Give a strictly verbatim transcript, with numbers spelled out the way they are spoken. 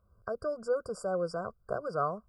I told Zotis I was out, that was all.